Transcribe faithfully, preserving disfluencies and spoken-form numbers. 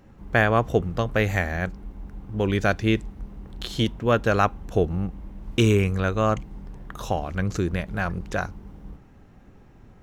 แปลว่าผมต้องไปหาบริษัทที่คิดว่าจะรับผมเองแล้วก็ขอหนังสือแนะนำจาก